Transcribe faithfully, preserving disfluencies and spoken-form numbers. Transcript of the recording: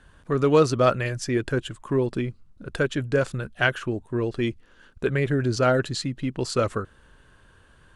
For there was about Nancy a touch of cruelty, a touch of definite, actual cruelty, that made her desire to see people suffer.